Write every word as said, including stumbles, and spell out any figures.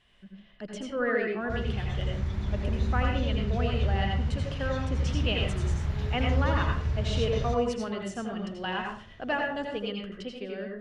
a temporary army captain, a confiding and buoyant lad who took Carol to tea dances and laughed as she had always wanted someone to laugh about nothing in particular.